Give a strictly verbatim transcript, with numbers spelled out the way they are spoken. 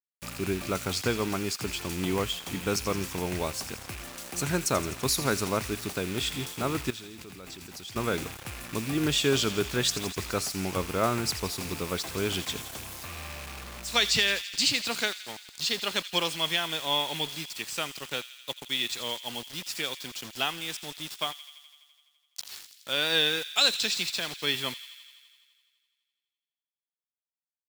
który dla każdego ma nieskończoną miłość i bezwarunkową łaskę. Zachęcamy, posłuchaj zawartych tutaj myśli, nawet jeżeli to dla Ciebie coś nowego. Modlimy się, żeby treść tego podcastu mogła w realny sposób budować Twoje życie. Słuchajcie, dzisiaj trochę, dzisiaj trochę porozmawiamy o, o modlitwie. Chcę trochę opowiedzieć o, o modlitwie, o tym, czym dla mnie jest modlitwa. Yy, ale wcześniej chciałem opowiedzieć Wam